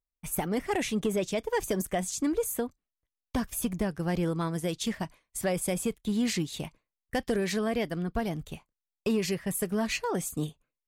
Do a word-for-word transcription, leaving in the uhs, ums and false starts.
«Самые хорошенькие зайчата во всем сказочном лесу». Так всегда говорила мама-зайчиха своей соседке Ежихе, которая жила рядом на полянке. Ежиха соглашалась с ней,